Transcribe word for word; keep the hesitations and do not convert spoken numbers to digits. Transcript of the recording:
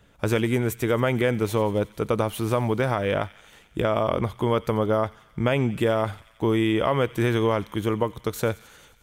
aga see oli kindlasti ka mängija enda soov, et ta tahab seda sammu teha ja, ja noh, kui võtame ka mängija kui ameti seisukohalt, kui sul pakutakse